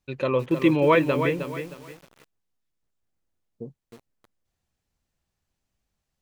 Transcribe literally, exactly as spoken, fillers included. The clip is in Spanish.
El Call of Duty Mobile también.